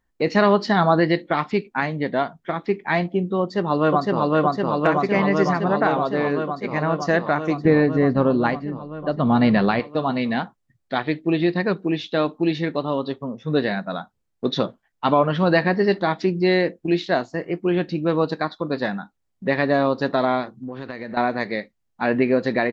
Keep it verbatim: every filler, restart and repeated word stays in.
এছাড়া হচ্ছে আমাদের যে ট্রাফিক আইন, যেটা ট্রাফিক আইন কিন্তু হচ্ছে ভালোভাবে মানতে হবে। ভালোভাবে মানতে হবে ট্রাফিক আইনের যে ঝামেলাটা আমাদের এখানে হচ্ছে, ট্রাফিকদের যে ধরো লাইট তো মানেই না, লাইট তো মানেই না। ট্রাফিক পুলিশ যদি থাকে, পুলিশটা পুলিশের কথা হচ্ছে শুন- শুনতে চায় না তারা, বুঝছো। আবার অনেক সময় দেখা যায় যে ট্রাফিক যে পুলিশরা আছে, এই পুলিশরা ঠিকভাবে হচ্ছে কাজ করতে চায় না। দেখা যায় হচ্ছে তারা বসে থাকে, দাঁড়ায় থাকে, আর এদিকে হচ্ছে গাড়ি